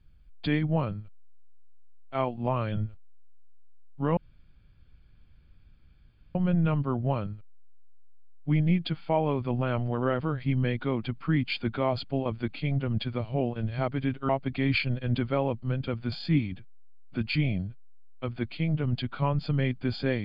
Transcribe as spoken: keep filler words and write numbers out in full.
Day one. Outline. Roman number one. We need to follow the Lamb wherever he may go to preach the gospel of the kingdom to the whole inhabited earth. Propagation and development of the seed, the gene, of the kingdom to consummate this age.